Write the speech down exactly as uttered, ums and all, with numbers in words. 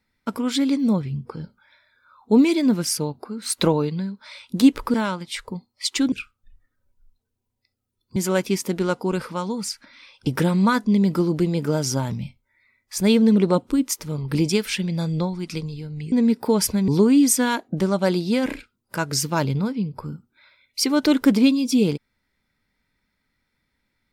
окружили новенькую, умеренно высокую, стройную, гибкую Алочку с чудом золотисто-белокурых волос и громадными голубыми глазами, с наивным любопытством, глядевшими на новый для нее мир. Косными Луиза де Лавальер, как звали новенькую, всего только две недели